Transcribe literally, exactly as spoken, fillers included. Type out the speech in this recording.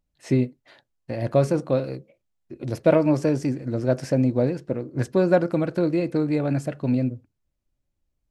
Sí, eh, cosas, co- los perros no sé si los gatos sean iguales, pero les puedes dar de comer todo el día y todo el día van a estar comiendo.